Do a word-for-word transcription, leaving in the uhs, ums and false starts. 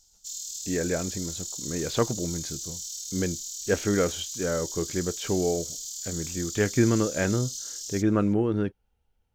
i alle de andre ting, man så, men jeg så kunne bruge min tid på. Men jeg føler også, at jeg er jo gået glip af to år af mit liv. Det har givet mig noget andet. Det har givet mig en modenhed.